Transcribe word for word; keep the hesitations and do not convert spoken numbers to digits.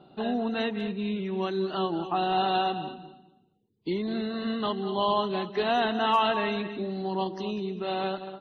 به والأرحام إن الله كان عليكم رقيبا